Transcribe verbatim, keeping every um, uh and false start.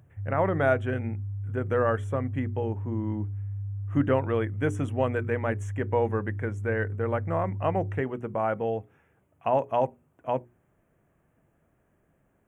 And I would imagine that there are some people who who don't really, this is one that they might skip over because they're they're like, no, I'm I'm okay with the Bible. I'll I'll I'll